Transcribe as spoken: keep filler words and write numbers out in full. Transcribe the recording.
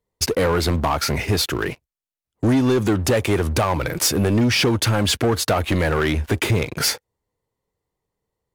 eras in boxing history. Relive their decade of dominance in the new Showtime sports documentary, The Kings.